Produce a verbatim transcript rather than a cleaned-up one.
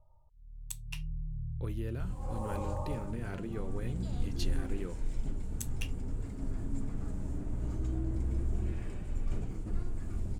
Oyela onywalo lutinone aryo weng i ceng aryo.